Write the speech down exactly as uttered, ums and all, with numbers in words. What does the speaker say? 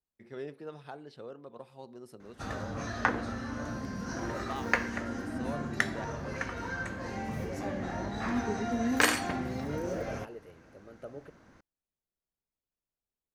كمان كده محل شاورما باروح آخد منه ساندوتش صغيّر وأنا ماشي، هو طعمه مش حلو بس هو اللي بيريّحني برضه. محل تاني، طب ما أنت ممكن